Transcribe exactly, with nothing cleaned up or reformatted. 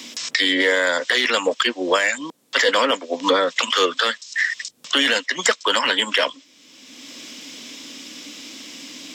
Thì đây là một cái vụ án có thể nói là một vụ thông thường thôi. Tuy là tính chất của nó là nghiêm trọng,